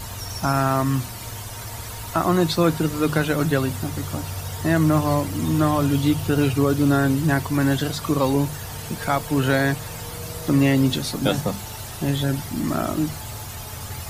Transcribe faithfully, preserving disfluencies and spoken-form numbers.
A, a on je človek, ktorý to dokáže oddeliť napríklad. Je mnoho, mnoho ľudí, ktorí už dôjdu na nejakú manažerskú rolu, chápu, že to nie je nič osobné. Jasne. Je, že